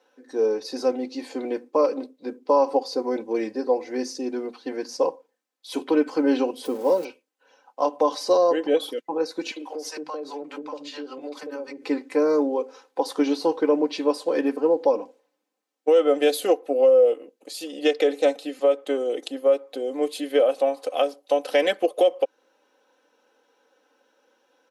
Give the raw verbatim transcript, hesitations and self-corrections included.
que ses amis qui fument n'est pas, n'est pas forcément une bonne idée, donc je vais essayer de me priver de ça, surtout les premiers jours de sevrage. À part ça, Oui, pour bien le sûr. sport, est-ce que tu me conseilles par exemple de partir m'entraîner avec quelqu'un ou euh, parce que je sens que la motivation elle est vraiment pas là. Oui, ben bien sûr, pour euh, s'il y a quelqu'un qui va te qui va te motiver à t'ent- à t'entraîner, pourquoi pas?